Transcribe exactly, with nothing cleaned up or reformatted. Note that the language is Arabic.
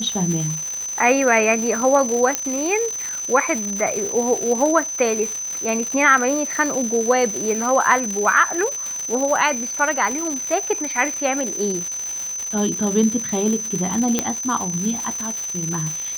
مش فاهماها. ايوه يعني هو جواه اتنين، واحد وهو وهو التالت، يعني اتنين عمالين يتخانقوا جواه بايه اللي هو قلبه وعقله، وهو قاعد بيتفرج عليهم ساكت مش عارف يعمل ايه. طيب طب انت بخيالك كده انا ليه اسمع اغنيه اتعب في فهمها؟